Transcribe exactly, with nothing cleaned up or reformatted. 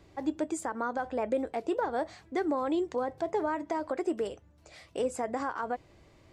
අධිපති සමාවක් ලැබෙනු ඇති බව ද මෝර්නින් පුවත්පත වාර්තා කොට තිබේ. ඒ සඳහා අව